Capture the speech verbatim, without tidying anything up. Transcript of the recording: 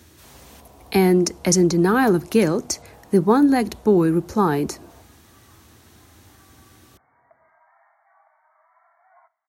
And, as in denial of guilt, the one-legged boy replied,